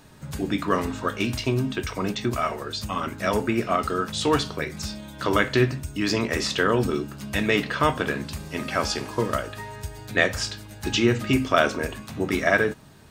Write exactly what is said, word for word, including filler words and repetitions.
will be grown for eighteen to twenty-two hours on L B agar source plates, collected using a sterile loop and made competent in calcium chloride. Next, the G F P plasmid will be added